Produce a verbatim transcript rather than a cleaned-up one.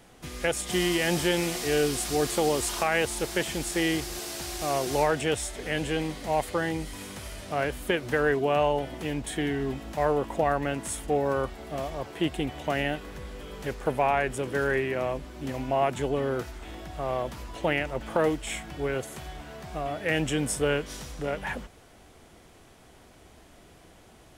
S G engine is Wartsilla's highest efficiency, uh, largest engine offering. Uh, it fit very well into our requirements for uh, a peaking plant. It provides a very uh, you know, modular uh, plant approach with uh, engines that, that